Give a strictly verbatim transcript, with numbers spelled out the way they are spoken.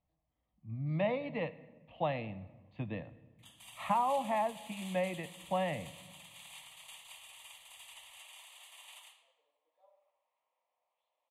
made it plain to them. How has he made it plain?